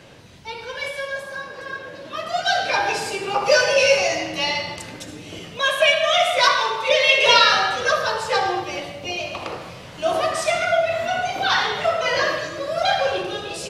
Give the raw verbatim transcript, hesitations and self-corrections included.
E come sono stanca? Ma tu non capisci proprio niente. Ma se noi siamo più eleganti, lo facciamo per te. Lo facciamo per farti fare più bella figura con i tuoi amici